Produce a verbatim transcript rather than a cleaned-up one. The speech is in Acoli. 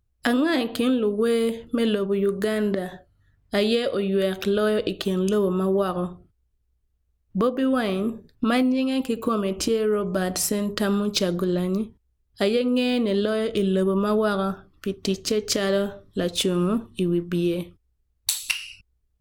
Angec i kin luwer me lobo Uganda aye oywek loyo i kin lobo ma woko. Bobi Wine ma nyinge ki kome tye Robert Sentamu Kyagulanyi aye ng'ere ni loyo i lobo ma woko pi ticce calo lacungo i wi biye.